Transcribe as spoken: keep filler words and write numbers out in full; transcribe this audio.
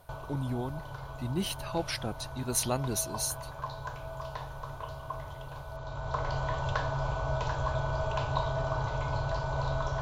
Union, die nicht Hauptstadt ihres Landes ist.